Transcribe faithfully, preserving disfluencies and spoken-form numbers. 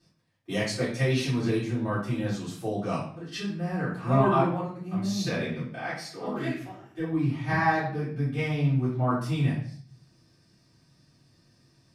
The expectation was Adrian Martinez was full go. But it shouldn't matter. How well, I wanted the game I'm anyway. setting the backstory okay, that we had the, the game with Martinez.